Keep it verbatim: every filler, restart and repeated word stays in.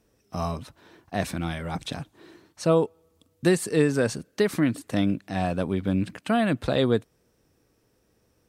of F and I Rap Chat. So this is a different thing uh, that we've been trying to play with.